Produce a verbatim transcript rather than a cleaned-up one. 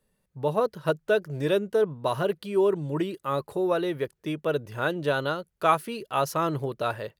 बहुत हद तक निरंतर बाहर की ओर मुड़ी आँखों वाले व्यक्ति पर ध्यान जाना काफी आसान होता है।